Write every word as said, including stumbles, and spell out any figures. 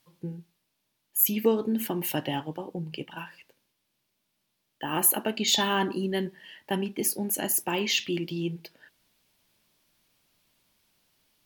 Sie wurden vom Verderber umgebracht. Das aber geschah an ihnen, damit es uns als Beispiel dient